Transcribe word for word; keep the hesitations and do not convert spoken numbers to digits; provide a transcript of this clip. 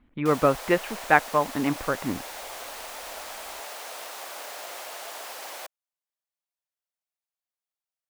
You are both disrespectful and impertinent.